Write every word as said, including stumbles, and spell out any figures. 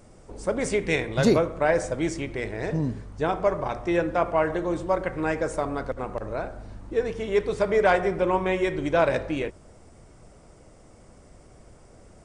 सभी सीटें हैं, लगभग प्राय सभी सीटें हैं जहां पर भारतीय जनता पार्टी को इस बार कठिनाई का सामना करना पड़ रहा है। ये देखिए, ये तो सभी राजनीतिक दलों में ये दुविधा रहती है।